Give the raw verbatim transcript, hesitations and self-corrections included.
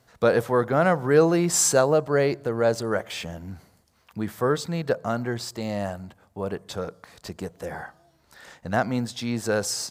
But if we're going to really celebrate the resurrection, we first need to understand what it took to get there. And that means Jesus